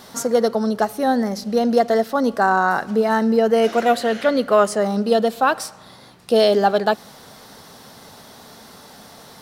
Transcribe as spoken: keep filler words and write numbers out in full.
serie de comunicaciones, bien vía telefónica, vía envío de correos electrónicos, envío de fax, que la verdad